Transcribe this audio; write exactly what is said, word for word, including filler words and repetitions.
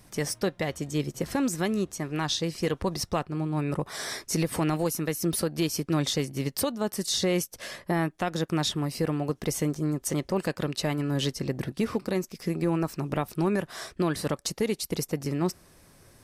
сто пять и девять эф эм. Звоните в наши эфиры по бесплатному номеру телефона восемь восемьсот десять ноль шесть девятьсот двадцать шесть. Также к нашему эфиру могут присоединиться не только крымчане, но и жители других украинских регионов, набрав номер ноль сорок четыре четыреста девяносто.